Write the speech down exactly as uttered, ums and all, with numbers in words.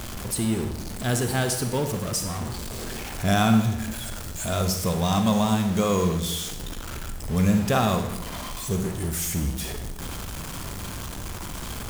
to you, as it has to both of us, Lama. And as the Lama line goes, when in doubt, look at your feet.